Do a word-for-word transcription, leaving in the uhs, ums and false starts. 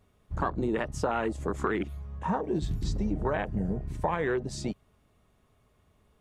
company that size for free. How does Steve Rattner fire the C E O?